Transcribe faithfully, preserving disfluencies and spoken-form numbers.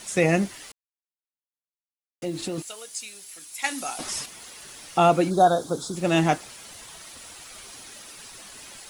in, and she'll sell it to you for ten bucks. Uh, but you gotta, but she's gonna have